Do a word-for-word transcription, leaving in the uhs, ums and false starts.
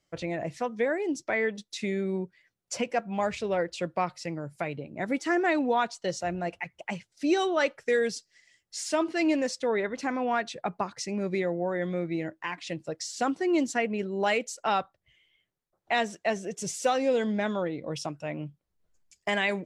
watching it, I felt very inspired to take up martial arts or boxing or fighting. Every time I watch this, I'm like, I, I feel like there's something in the story. Every time I watch a boxing movie or warrior movie or action flick, something inside me lights up as, as it's a cellular memory or something. And I,